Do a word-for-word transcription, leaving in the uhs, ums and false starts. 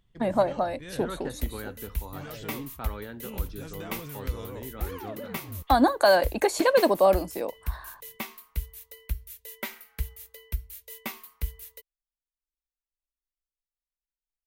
های های هایそうそうそう。あ、なんか一回調べたことあるんですよ。